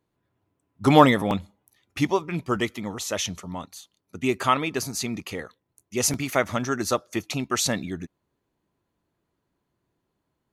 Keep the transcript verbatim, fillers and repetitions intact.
Good morning, everyone. People have been predicting a recession for months, but the economy doesn't seem to care. The S and P five hundred is up fifteen percent year to date.